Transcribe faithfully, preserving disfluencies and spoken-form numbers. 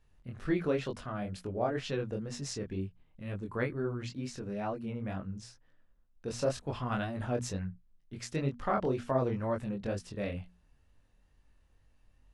In pre-glacial times, the watershed of the Mississippi and of the great rivers east of the Allegheny Mountains, the Susquehanna and Hudson, extended probably farther north than it does today.